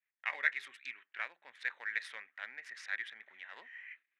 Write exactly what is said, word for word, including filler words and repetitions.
¿Ahora que sus ilustrados consejos les son tan necesarios a mi cuñado?